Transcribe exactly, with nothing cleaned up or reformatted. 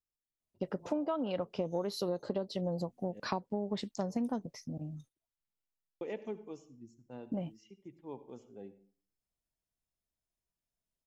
이게 그 풍경이 이렇게 머릿속에 그려지면서 꼭 네. 가보고 싶다는 생각이 드네요. 애플 버스 비슷한 네. 시티 투어 버스가 있고